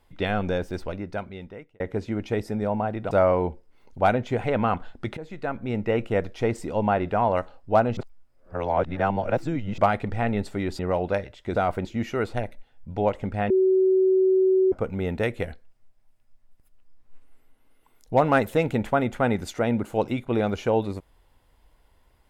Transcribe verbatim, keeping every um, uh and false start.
Down there's this, well, you dumped me in daycare because you were chasing the almighty dollar. So why don't you, hey mom, because you dumped me in daycare to chase the almighty dollar, why don't you her law down more? That's you buy companions for your senior old age. Because often you sure as heck bought companions putting me in daycare. One might think in twenty twenty the strain would fall equally on the shoulders of